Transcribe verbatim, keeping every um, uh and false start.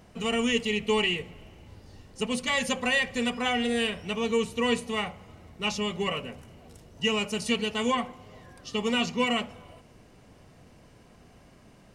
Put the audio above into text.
Дворовые территории. Запускаются проекты, направленные на благоустройство нашего города. Делается все для того, чтобы наш город